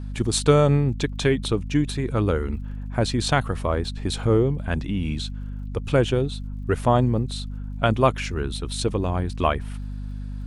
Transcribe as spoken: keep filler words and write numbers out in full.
To the stern dictates of duty alone has he sacrificed his home and ease, the pleasures, refinements, and luxuries of civilized life.